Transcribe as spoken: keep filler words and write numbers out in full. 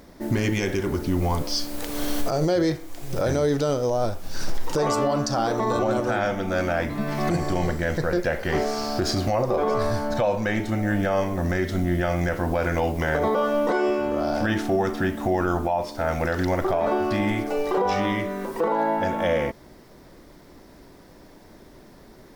Maybe I did it with you once. Uh, maybe. I know you've done a lot of things one time and then One never. time and then I don't do them again for a decade. This is one of those. It's called Maids When You're Young, or Maids When You're Young, Never Wed an Old Man. Right. Three, four, three quarter, waltz time, whatever you want to call it. D, G, and A.